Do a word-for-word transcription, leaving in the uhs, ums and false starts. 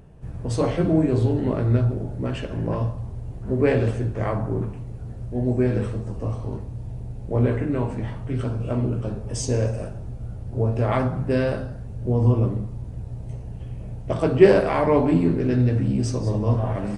وصاحبه يظن أنه ما شاء الله مبالغ في التعبد ومبالغ في التطهر، ولكنه في حقيقة الأمر قد أساء وتعدى وظلم. لقد جاء أعرابي إلى النبي صلى الله عليه